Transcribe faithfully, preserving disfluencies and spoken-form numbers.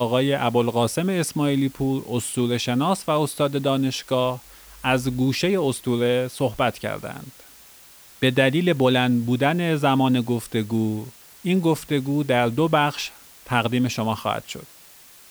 آقای ابوالقاسم اسماعیلی پور، اسطوره شناس و استاد دانشگاه، از گوشه اسطوره صحبت کردند. به دلیل بلند بودن زمان گفتگو، این گفتگو در دو بخش تقدیم شما خواهد شد.